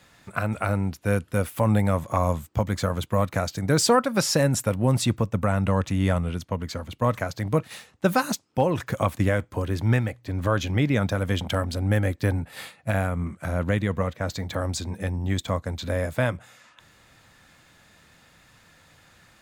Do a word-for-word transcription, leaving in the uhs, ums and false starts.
and and the the funding of, of public service broadcasting, there's sort of a sense that once you put the brand R T E on it, it's public service broadcasting. But the vast bulk of the output is mimicked in Virgin Media on television terms and mimicked in um, uh, radio broadcasting terms in, in News Talk and Today F M.